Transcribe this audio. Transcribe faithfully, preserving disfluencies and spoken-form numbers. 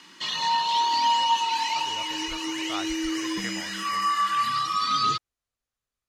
Aveva pensato di farsi prendere morto.